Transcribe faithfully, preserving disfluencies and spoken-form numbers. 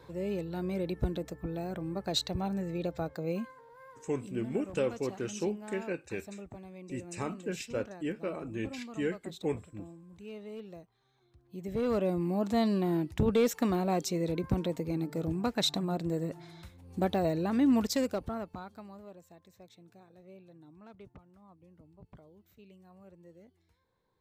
இது எல்லாமே ரெடி பண்ணுறதுக்குள்ள ரொம்ப கஷ்டமாக இருந்தது வீடை பார்க்கவே. Von der Mutter wurde so gerettet. Die Tante statt ihrer an den Stier gebunden. முடியவே இல்லை. இதுவே ஒரு மோர் தென் டூ டேஸ்க்கு மேலே ஆச்சு இது ரெடி பண்ணுறதுக்கு. எனக்கு ரொம்ப கஷ்டமாக இருந்தது. பட் அது எல்லாமே முடிச்சதுக்கப்புறம் அதை பார்க்கும் போது வர சாட்டிஸ்ஃபேக்ஷனுக்கு அளவே இல்லை. நம்மளும் அப்படி பண்ணோம் அப்படின்னு ரொம்ப ப்ரவுட் ஃபீலிங்காகவும் இருந்தது.